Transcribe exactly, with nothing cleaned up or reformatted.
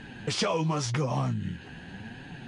The show must go on.